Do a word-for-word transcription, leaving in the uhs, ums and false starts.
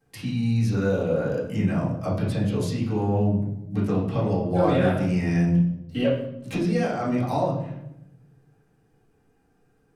tease a you know, a potential sequel with a puddle of Oh, water at yeah. the end. Yep. 'Cause, yeah, I mean, all